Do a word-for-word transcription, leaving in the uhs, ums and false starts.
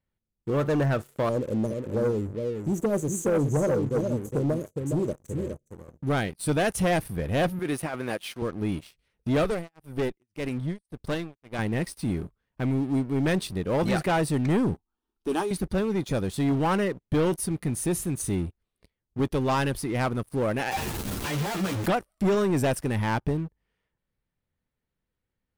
You want them to have fun and not worry. These guys are so young that you cannot do that to them. Right. So that's half of it. Half of it is having that short leash. The other half of it is getting used to playing with the guy next to you. I mean, we, we mentioned it. All these yeah. guys are new. They're not used to playing with each other. So you want to build some consistency with the lineups that you have on the floor. And I, I have my gut feeling is that's going to happen.